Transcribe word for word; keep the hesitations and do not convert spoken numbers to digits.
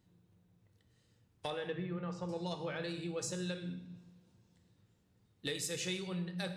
قال نبينا صلى الله عليه وسلم: ليس شيء أكبر